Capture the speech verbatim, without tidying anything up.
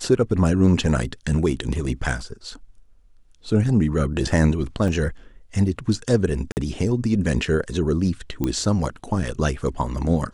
sit up in my room tonight and wait until he passes." Sir Henry rubbed his hands with pleasure, and it was evident that he hailed the adventure as a relief to his somewhat quiet life upon the moor.